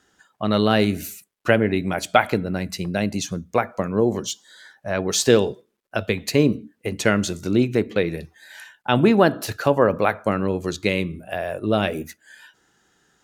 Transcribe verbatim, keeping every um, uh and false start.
on a live Premier League match back in the nineteen nineties when Blackburn Rovers uh, were still a big team in terms of the league they played in. And we went to cover a Blackburn Rovers game uh, live.